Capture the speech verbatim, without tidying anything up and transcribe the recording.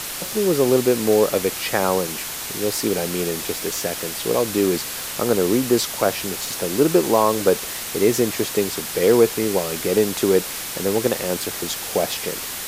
Hopefully it was a little bit more of a challenge. And you'll see what I mean in just a second. So what I'll do is I'm going to read this question. It's just a little bit long, but it is interesting, so bear with me while I get into it, and then we're going to answer his question.